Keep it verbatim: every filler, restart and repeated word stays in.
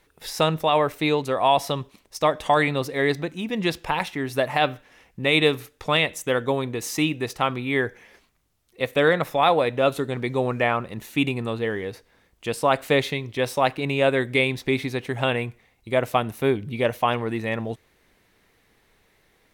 Sunflower fields are awesome. Start targeting those areas, but even just pastures that have native plants that are going to seed this time of year. If they're in a flyway, doves are going to be going down and feeding in those areas. Just like fishing, just like any other game species that you're hunting, you got to find the food. You got to find where these animals